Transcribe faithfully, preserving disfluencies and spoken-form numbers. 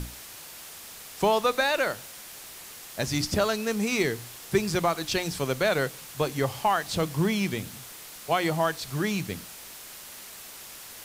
For the better. As he's telling them here, things are about to change for the better, but your hearts are grieving. Why are your hearts grieving?